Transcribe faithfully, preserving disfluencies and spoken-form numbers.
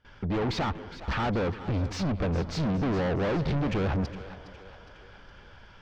留下他的笔记本的记录哦，我一听就觉得很。